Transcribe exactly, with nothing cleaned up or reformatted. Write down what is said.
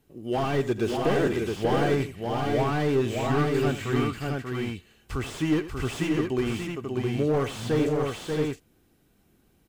why the disparity? Why why why is your country your country perceivably, perceivably more safe or safe